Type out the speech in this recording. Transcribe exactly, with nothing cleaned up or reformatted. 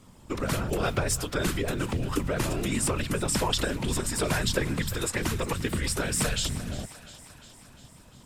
Rapper. Woher weißt du denn, wie eine Hure rappt? Wie soll ich mir das vorstellen? Du sagst, sie soll einsteigen, gibst dir das Geld und dann macht ihr Freestyle-Session.